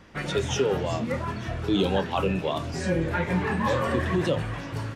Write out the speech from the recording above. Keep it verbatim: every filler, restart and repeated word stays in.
제스처와 그 영어 발음과 그 표정